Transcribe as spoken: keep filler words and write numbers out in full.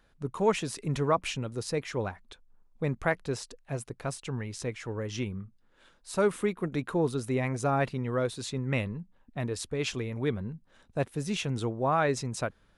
the cautious interruption of the sexual act, when practiced as the customary sexual regime, so frequently causes the anxiety neurosis in men, and especially in women, that physicians are wise in such